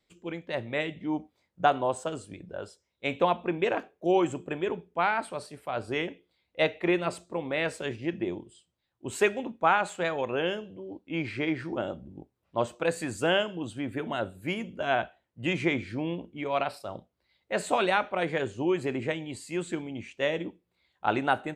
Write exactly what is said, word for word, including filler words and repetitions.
por intermédio das nossas vidas. Então a primeira coisa, o primeiro passo a se fazer é crer nas promessas de Deus. O segundo passo é orando e jejuando. Nós precisamos viver uma vida de jejum e oração. É só olhar para Jesus, ele já inicia o seu ministério ali na tentativa